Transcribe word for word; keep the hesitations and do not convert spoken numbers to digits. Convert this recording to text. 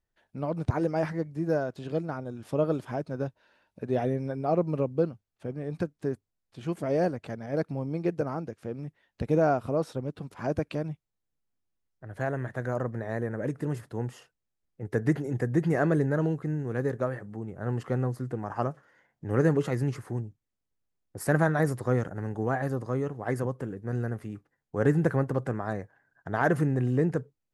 نقعد نتعلم اي حاجه جديده تشغلنا عن الفراغ اللي في حياتنا ده. يعني ن- نقرب من ربنا، فاهمني؟ انت ت- تشوف عيالك، يعني عيالك مهمين جدا عندك، فاهمني؟ انت كده خلاص رميتهم في حياتك يعني. انا فعلا محتاج اقرب من عيالي، انا بقالي كتير ما شفتهمش. انت اديتني انت اديتني امل ان انا ممكن ولادي يرجعوا يحبوني. انا المشكله ان انا وصلت لمرحله ان ولادي ما بقوش عايزين يشوفوني. بس انا فعلا عايز اتغير، انا من جوايا عايز اتغير وعايز ابطل الادمان اللي انا فيه. ويا ريت انت كمان تبطل معايا. انا عارف ان اللي انت